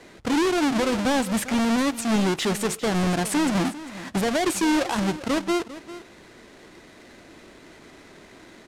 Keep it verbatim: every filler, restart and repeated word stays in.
Приміром, боротьба з дискримінацією чи системним расизмом за версією агітпропу